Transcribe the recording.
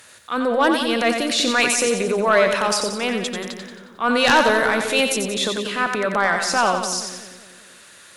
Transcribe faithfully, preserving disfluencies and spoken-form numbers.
On the one hand, I think she might save you the worry of household management. On the other, I fancy we shall be happier by ourselves.